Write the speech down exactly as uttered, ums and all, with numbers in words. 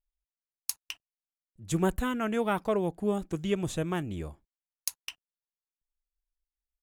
Jumatano nĩ ũgakorwo kuo tũthiĩ mũcemanio?